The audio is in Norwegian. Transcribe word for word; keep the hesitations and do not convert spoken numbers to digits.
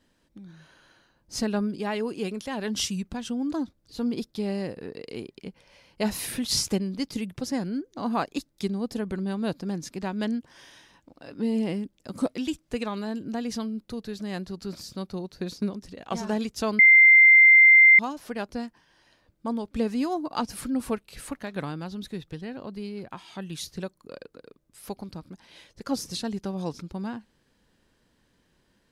Mm. Selv om jeg jo egentlig er en sky person da, som ikke... Jeg er fullstendig trygg på scenen, og har ikke noe trøbbel med å møte mennesker der, men litt grann, det er liksom to tusen og en, to tusen og to, to tusen og tre, altså ja. Det er litt sånn, ja, fordi at det, man opplever jo at for når folk, folk er glad i meg som skuespiller, og de har lyst til å få kontakt med, det kaster seg litt over halsen på meg.